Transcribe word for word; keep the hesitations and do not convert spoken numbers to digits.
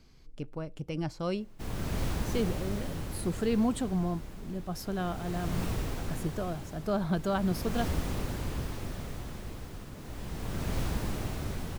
que, puede, que tengas hoy? Sí, eh, sufrí mucho, como le pasó la, a, la, a casi todas, a todas, a todas nosotras.